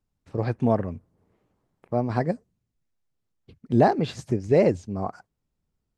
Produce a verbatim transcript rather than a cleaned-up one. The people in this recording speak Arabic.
فروح اتمرن. فاهم حاجه؟ لا مش استفزاز، ما